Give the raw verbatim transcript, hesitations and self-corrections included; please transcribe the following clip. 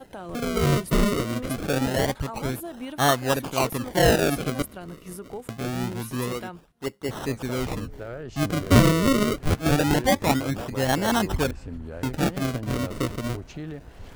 of what it's all composed with this situation. On Instagram and on Twitter.